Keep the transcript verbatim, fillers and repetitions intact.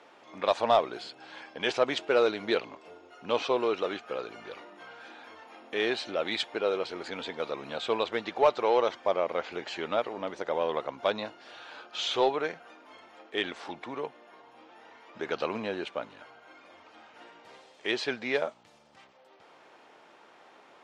razonables en esta víspera del invierno. No solo es la víspera del invierno, es la víspera de las elecciones en Cataluña. Son las veinticuatro horas para reflexionar, una vez acabado la campaña, sobre el futuro de Cataluña y España. Es el día